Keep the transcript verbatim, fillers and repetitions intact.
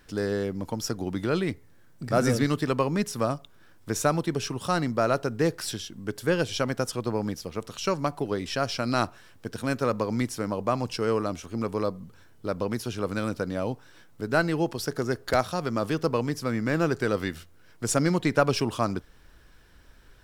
למקום סגור בגללי. ואז הזמינו אותי לבר מצווה, ושם אותי בשולחן עם בעלת הדקס בטבריה, ששם הייתה צריכה אותו בר מצווה. עכשיו תחשוב מה קורה, אישה שנה מתכננת על הבר מצווה, עם ארבע מאות שועי עולם, שהולכים לבוא לבר מצווה של אבנר נתניהו, ודני רופ עושה כזה ככה, ומעביר את הבר מצווה ממנה לתל אביב. ושמים אותי איתה בשולחן.